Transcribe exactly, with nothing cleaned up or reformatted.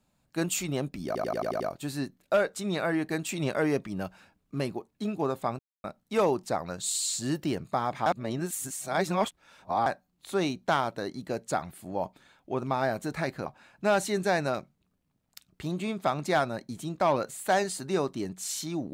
跟去年比啊，就是二今年二月跟去年二月比呢，美国英国的房价又涨了 百分之十点八， 每日啥情况啊？最大的一个涨幅哦，我的妈呀，这太可怕！那现在呢，平均房价呢已经到了 三十六点七五